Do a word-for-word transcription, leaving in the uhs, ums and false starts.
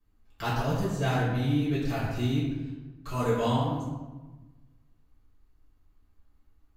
قطعات ضربی به ترتیب کاروان،